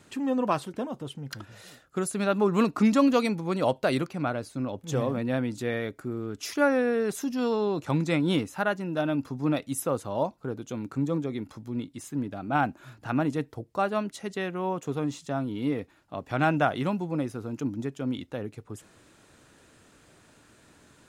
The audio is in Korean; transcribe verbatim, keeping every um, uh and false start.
측면으로 봤을 때는 어떻습니까? 그렇습니다. 뭐 물론 긍정적인 부분이 없다 이렇게 말할 수는 없죠. 네. 왜냐하면 이제 그 출혈 수주 경쟁이 사라진다는 부분에 있어서 그래도 좀 긍정적인 부분이 있습니다만 다만 이제 독과점 체제로 조선시장이 어, 변한다 이런 부분에 있어서는 좀 문제점이 있다 이렇게 볼 수.